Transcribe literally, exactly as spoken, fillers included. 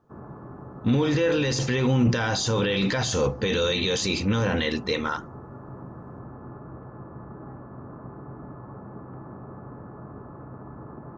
Mulder les pregunta sobre el caso, pero ellos ignoran el tema.